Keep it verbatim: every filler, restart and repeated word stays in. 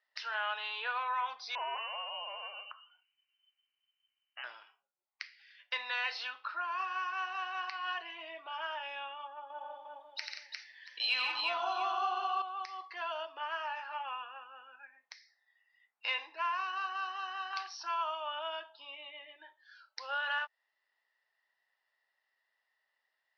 Drown in your own tears. And as you cried in my arms, you woke up my heart, and I saw again what I